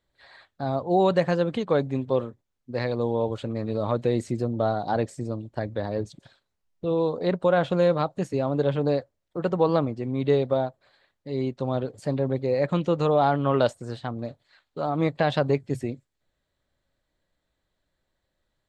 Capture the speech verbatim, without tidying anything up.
আহ, ও দেখা যাবে কি কয়েকদিন পর দেখা গেল ও অবসর নিয়ে নিল, হয়তো এই সিজন বা আরেক সিজন থাকবে হাইয়েস্ট। তো এরপরে আসলে ভাবতেছি আমাদের আসলে, ওটা তো বললামই যে মিডে বা এই তোমার সেন্টার ব্যাকে এখন তো ধরো আর্নল্ড আসতেছে সামনে। তো আমি একটা আশা দেখতেছি।